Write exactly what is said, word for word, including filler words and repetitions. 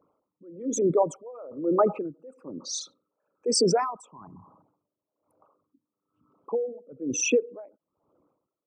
We're using God's word. We're making a difference. This is our time. Paul had been shipwrecked.